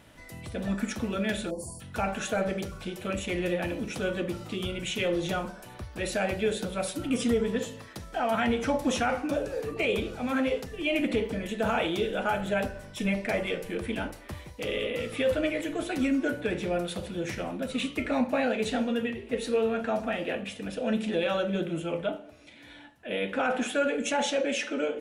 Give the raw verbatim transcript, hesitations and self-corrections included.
İşte Mach üç kullanıyorsanız, kartuşlar da bitti, ton şeyleri hani uçları da bitti, yeni bir şey alacağım vesaire diyorsanız aslında geçilebilir. Ama hani çok bu şart mı? Değil. Ama hani yeni bir teknoloji, daha iyi, daha güzel sinek kaydı yapıyor filan. E, fiyatına gelecek olsak yirmi dört lira civarında satılıyor şu anda. Çeşitli kampanyalar, geçen bana bir hepsi buradan kampanya gelmişti. Mesela on iki liraya alabiliyordunuz orada. E, kartuşlara da üç aşağı beş yukarı